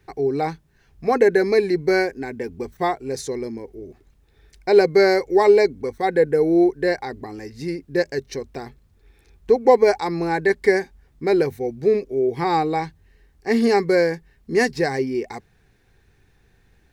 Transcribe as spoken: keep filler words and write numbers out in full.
o la, mɔɖeɖe meli be naɖe gbeƒã le sɔleme o. Ele be woalé gbeƒãɖeɖewo ɖe agbalẽ dzi ɖe etsɔ ta. Togbɔ be ame aɖeke mele vɔ bum o hã la, ehiã be míadze ayi